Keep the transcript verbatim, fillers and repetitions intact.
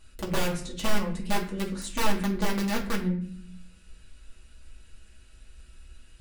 to blast a channel to keep the little stream from damming up on him.